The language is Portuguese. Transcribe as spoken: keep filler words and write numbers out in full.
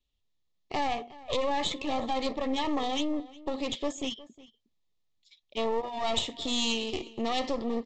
É, eu acho que eu daria pra minha mãe, porque, tipo assim, eu acho que não é todo mundo